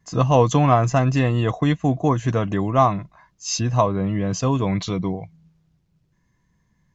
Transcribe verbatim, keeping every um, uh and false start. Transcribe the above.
之后钟南山建议恢复过去的流浪乞讨人员收容制度。